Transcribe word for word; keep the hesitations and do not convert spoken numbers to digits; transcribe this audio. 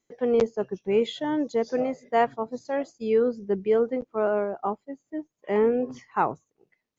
Japanese occupation, Japanese staff officers used the building for offices and housing.